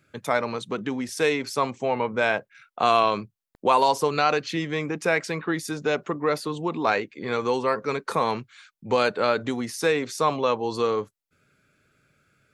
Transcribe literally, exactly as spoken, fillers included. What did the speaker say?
entitlements, but do we save some form of that um, while also not achieving the tax increases that progressives would like? You know, those aren't going to come, but uh, do we save some levels of